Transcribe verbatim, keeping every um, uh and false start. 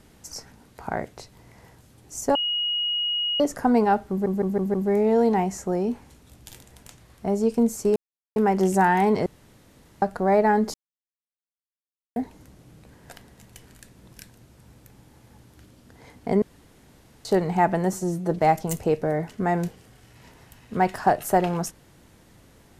part. So it's coming up really nicely. As you can see, my design is stuck right onto here. And this shouldn't happen. This is the backing paper. My my cut setting was